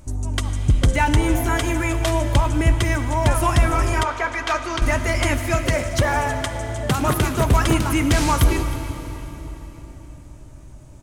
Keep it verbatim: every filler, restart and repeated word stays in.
D'anime sans iri on comme mes perros. Son héros y a capital tout était infiltré. Mosquito quand il dit mais mosquito